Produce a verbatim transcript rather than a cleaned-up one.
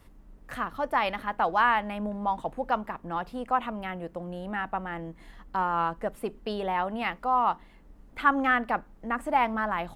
ค่ะเข้าใจนะคะแต่ว่าในมุมมองของผู้กำกับเนาะที่ก็ทำงานอยู่ตรงนี้มาประมาณ เอ่อ เกือบสิบปีแล้วเนี่ยก็ทำงานกับนักแสดงมาหลาย